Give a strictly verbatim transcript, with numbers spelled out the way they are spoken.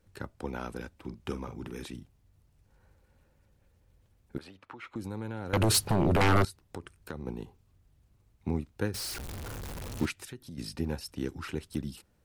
Ka po návratu doma u dveří. Vzít pušku znamená radostnou událost pod kamny. Můj pes, už třetí z dynastie ušlechtilých,